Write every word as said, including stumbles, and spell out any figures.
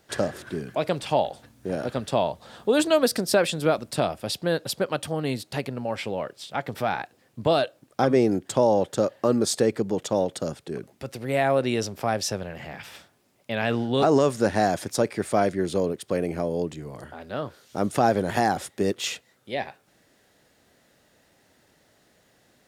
tough dude. Like I'm tall. Yeah. Like I'm tall. Well, there's no misconceptions about the tough. I spent I spent my twenties taking to martial arts. I can fight. But I mean tall, tough, unmistakable tall, tough dude. But the reality is I'm five seven and a half. And I look I love the half. It's like you're five years old explaining how old you are. I know. I'm five and a half, bitch. Yeah.